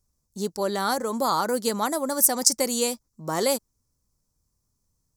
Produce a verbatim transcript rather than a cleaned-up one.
இப்போலாம் ரொம்ப ஆரோக்கியமான உணவு சமைச்சு தரியே, பலே.